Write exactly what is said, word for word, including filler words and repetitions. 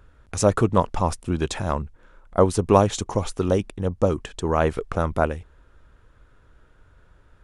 As I could not pass through the town, I was obliged to cross the lake in a boat to arrive at Plainpalais.